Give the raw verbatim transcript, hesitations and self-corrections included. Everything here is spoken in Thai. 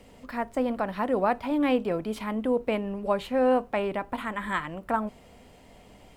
ค่ะใจเย็นก่อนนะคะหรือว่าถ้ายังไงเดี๋ยวดิฉันดูเป็นวอเชอร์ไปรับประทานอาหารกลาง